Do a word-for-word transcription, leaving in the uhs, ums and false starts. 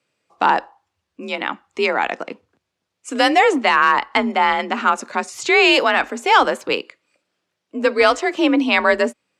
But, you know, theoretically. So then there's that, and then the house across the street went up for sale this week. The realtor came and hammered this